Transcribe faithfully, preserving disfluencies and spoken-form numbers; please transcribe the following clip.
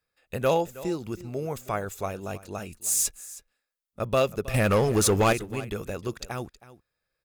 and all filled with more firefly-like lights. Above the panel was a wide window that looked out